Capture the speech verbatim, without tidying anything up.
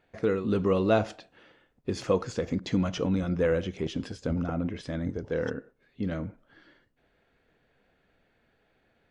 The liberal left is focused, I think, too much only on their education system, not understanding that they're, you know,